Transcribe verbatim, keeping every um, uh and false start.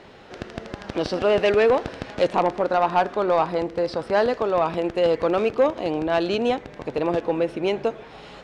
Nosotros, desde luego, estamos por trabajar con los agentes sociales, con los agentes económicos, en una línea, porque tenemos el convencimiento